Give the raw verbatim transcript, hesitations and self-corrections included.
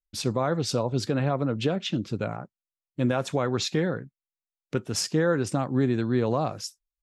survivor self is going to have an objection to that. And that's why we're scared. But the scared is not really the real us.